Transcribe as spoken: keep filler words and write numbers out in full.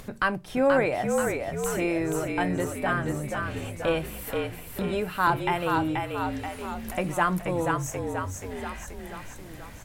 I'm curious, I'm curious to, to understand, understand if, if you have, you any, have any examples, examples